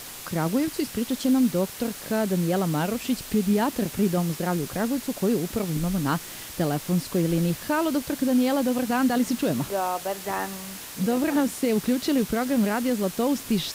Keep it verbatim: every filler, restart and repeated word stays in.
U Kragujevcu ispričat će nam doktorka Danijela Marošić, pedijatar pri Domu zdravlja u Kragujevcu, koju upravo imamo na telefonskoj liniji. Halo, doktorka Danijela, dobar dan, da li se čujemo? Dobar dan. Dobro nam se uključili u program Radio Zlatoustiš.